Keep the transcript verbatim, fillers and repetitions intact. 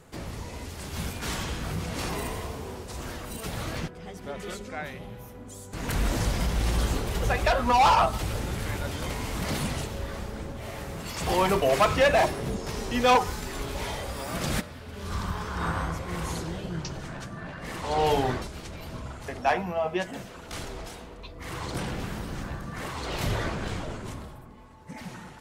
Là sớm cay. Sao cắt được nó? Ôi nó bổ phát chết nè. Đi đâu? Ồ, đừng đánh nó biết.